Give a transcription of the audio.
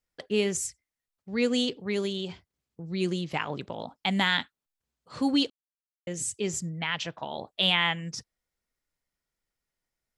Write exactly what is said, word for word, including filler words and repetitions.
is really, really, really valuable, and that who we are is, is magical. And